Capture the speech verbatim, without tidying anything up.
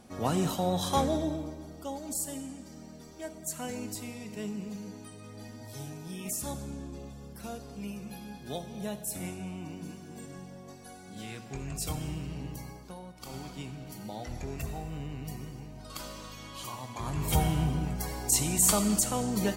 為何口講聲一切注定，然而心卻念往日情。夜半中多討厭望半空，夏晚風似深秋一